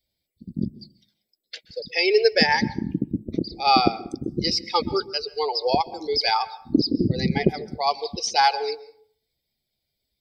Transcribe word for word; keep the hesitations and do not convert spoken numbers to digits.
So pain in the back, uh, discomfort, doesn't want to walk or move out, or they might have a problem with the saddling.